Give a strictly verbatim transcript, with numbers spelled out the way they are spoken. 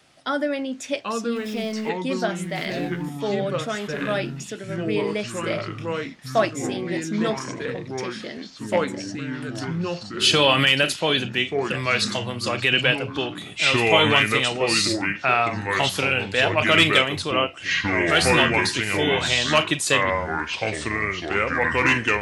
Are there any tips there you any can tips give us then for trying to write sort of a realistic fight scene that's not in a competition setting? Sure, I mean, that's probably the big, the most compliments I get about the book. And it was probably one thing I was um, confident about. Like, I didn't go into it. I, most of my books beforehand, like you'd said, confident about. Like, I didn't go